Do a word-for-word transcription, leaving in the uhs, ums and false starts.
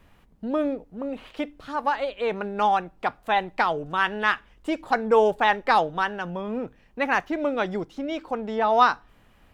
มึงมึงคิดภาพว่าไอเอมันนอนกับแฟนเก่ามันน่ะที่คอนโดแฟนเก่ามันน่ะมึงในขณะที่มึงอ่ะอยู่ที่นี่คนเดียวอ่ะ